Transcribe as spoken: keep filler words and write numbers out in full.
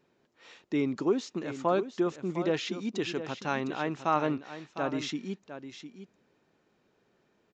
Den größten Erfolg dürften wieder schiitische Parteien einfahren, da die Schiiten